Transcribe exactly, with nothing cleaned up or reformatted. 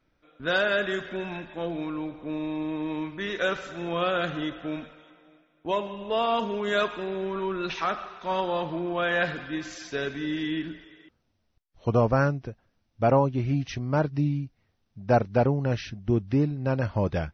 ذلكم قولكم بأفواهكم والله يقول الحق وهو يهدي السبيل. خداوند برای هیچ مردی در درونش دو دل ننهاده